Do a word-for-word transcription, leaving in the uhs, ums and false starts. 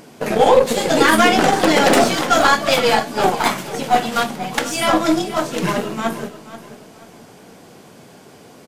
もうちょっと流れ込むのようにシュッとなってるやつを絞りますね。こちらもにこ絞ります。